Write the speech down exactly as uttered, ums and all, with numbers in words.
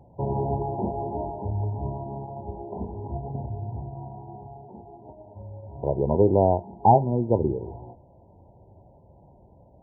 Radionovela Ana y Gabriel.